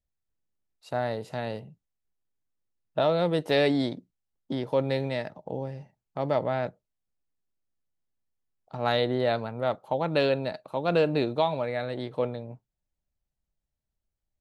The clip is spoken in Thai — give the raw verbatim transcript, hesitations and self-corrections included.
ใช่ใช่แล้วก็ไปเจออีกอีกคนนึงเนี่ยโอ้ยเขาแบบว่าอะไรดีอะเหมือนแบบเขาก็เดินเนี่ยเขาก็เดินถือกล้องเหมือนกันเลยอีกคนนึง